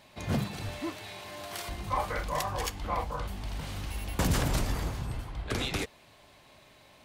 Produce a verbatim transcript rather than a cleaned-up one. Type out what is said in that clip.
Stop it, Arnold, stop her. Immediate.